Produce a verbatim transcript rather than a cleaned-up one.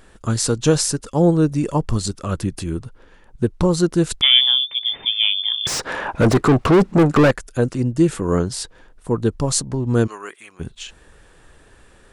I suggested only the opposite attitude, the positive and the complete neglect and indifference for the possible memory image.